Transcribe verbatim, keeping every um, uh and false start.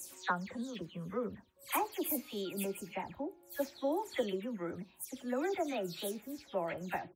sunken living room. As you can see in this example, the floor of the living room is lower than the adjacent flooring by